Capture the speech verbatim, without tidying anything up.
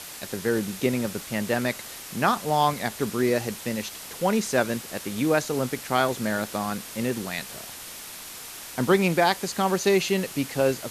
at the very beginning of the pandemic, not long after Bria had finished twenty-seventh at the U S Olympic Trials Marathon in Atlanta. I'm bringing back this conversation because